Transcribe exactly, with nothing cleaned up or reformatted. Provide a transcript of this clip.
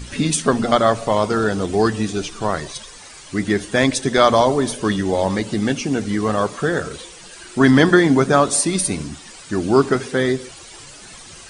Peace from God our Father and the Lord Jesus Christ. We give thanks to God always for you all, making mention of you in our prayers, remembering without ceasing your work of faith,